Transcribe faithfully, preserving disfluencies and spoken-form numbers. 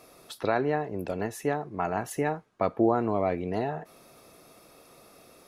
Australia, Indonesia, Malasia, Papúa Nueva Guinea